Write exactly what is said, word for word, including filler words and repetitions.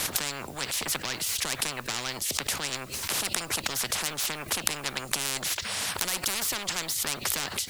thing which is about striking a balance between keeping people's attention, keeping them engaged. And I do sometimes think that